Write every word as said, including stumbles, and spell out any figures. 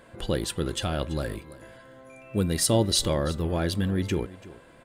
place where the child lay. When they saw the star, the wise men rejoiced.